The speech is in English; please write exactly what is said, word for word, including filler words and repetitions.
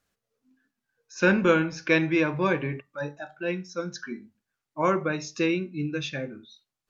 Sunburns can be avoided by applying sunscreen, or by staying in the shadows.